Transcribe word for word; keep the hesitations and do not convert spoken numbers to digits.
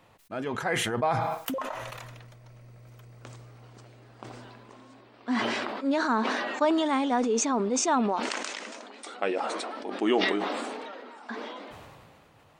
那就开始吧。哎，你好，欢迎您来了解一下我们的项目。哎呀，不不用不用。